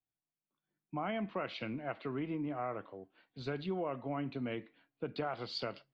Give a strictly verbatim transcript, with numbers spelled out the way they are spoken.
My impression after reading the article is that you are going to make the dataset